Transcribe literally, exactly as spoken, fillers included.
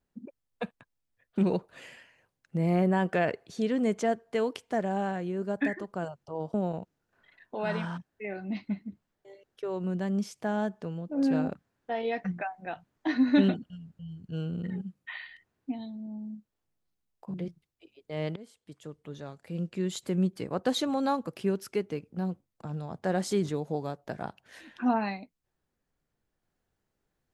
もう、ねえ、なんか昼寝ちゃって起きたら夕方とかだと、もう、終わりまあすよね。あ、今日無駄にしたって思っちうん。ゃう。罪悪うん。感が。うんうんうんうんうん。いやー、うこれレシん。ピね、レシピちょっとじゃあ研究してみて。私もなんか気をつけて、なんかあの新しい情報があったらはい。